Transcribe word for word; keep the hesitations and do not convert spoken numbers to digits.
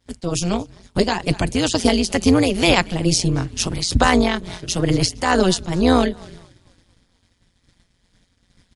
¿no? Oiga, el Partido Socialista tiene una idea clarísima sobre España, sobre el Estado español.